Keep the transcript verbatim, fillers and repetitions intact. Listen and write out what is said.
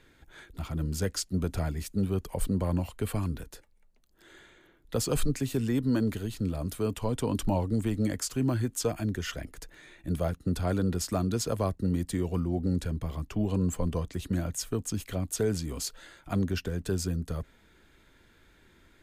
Nach einem sechsten Beteiligten wird offenbar noch gefahndet. Das öffentliche Leben in Griechenland wird heute und morgen wegen extremer Hitze eingeschränkt. In weiten Teilen des Landes erwarten Meteorologen Temperaturen von deutlich mehr als vierzig Grad Celsius. Angestellte sind da